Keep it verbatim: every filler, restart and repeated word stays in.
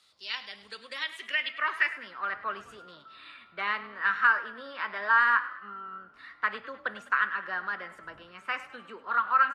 Ya, dan mudah-mudahan segera diproses nih oleh polisi nih. Dan uh, hal ini adalah um, tadi tuh penistaan agama dan sebagainya. Saya setuju, orang-orang